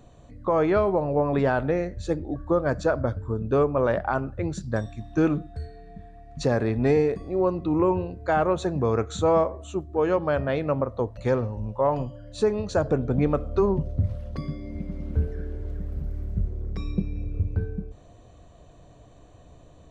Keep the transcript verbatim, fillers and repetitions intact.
kaya wong-wong liyane sing uga ngajak Mbah Gondo melekan ing Sendang Kidul. Jarene nyuwun tulung karo sing mbau reksa supaya menehi nomor togel Hongkong sing saben bengi metu.